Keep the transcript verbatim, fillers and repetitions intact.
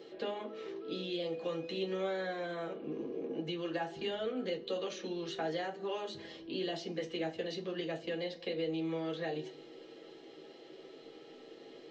Y en continua divulgación de todos sus hallazgos y las investigaciones y publicaciones que venimos realizando.